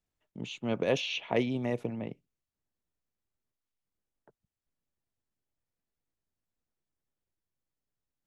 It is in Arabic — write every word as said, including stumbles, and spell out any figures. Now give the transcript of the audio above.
مش مبقاش حقيقي مية في المية.